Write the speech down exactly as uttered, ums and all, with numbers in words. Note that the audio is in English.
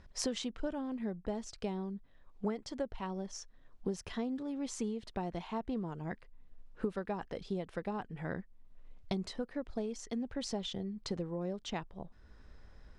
So she put on her best gown, went to the palace, was kindly received by the happy monarch, who forgot that he had forgotten her, and took her place in the procession to the royal chapel.